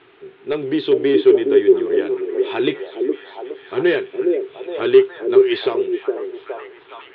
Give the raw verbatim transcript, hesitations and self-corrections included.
ng biso-biso ni Dayon Yurian. Halik. Ano yan? Halik ng isang